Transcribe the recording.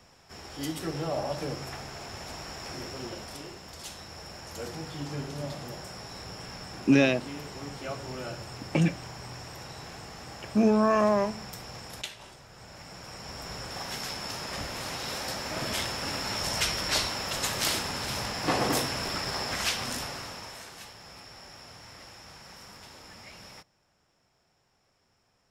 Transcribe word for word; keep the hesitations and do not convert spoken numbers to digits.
記憶力を合わせようということでやって誰も聞いてるなねえうわー